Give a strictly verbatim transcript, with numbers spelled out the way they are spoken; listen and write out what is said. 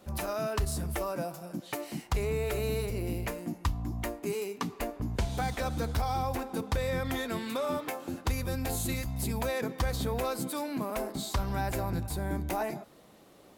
Listen for the hush. Yeah, yeah. Pack up the car with the bare minimum, leaving the city where the pressure was too much. Sunrise on the turnpike.